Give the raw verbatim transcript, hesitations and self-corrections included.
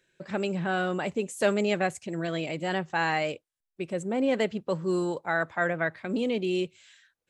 Coming home, I think so many of us can really identify, because many of the people who are a part of our community